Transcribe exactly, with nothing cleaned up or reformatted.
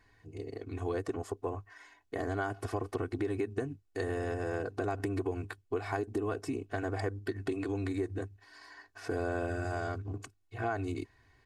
آه، من هواياتي المفضلة. يعني أنا قعدت فترة كبيرة جدا أه بلعب بينج بونج، ولحد دلوقتي أنا بحب البينج بونج جدا. ف يعني